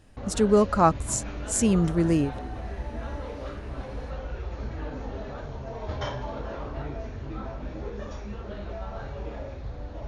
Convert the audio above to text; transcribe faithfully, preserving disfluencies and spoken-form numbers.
Mister Wilcox seemed relieved.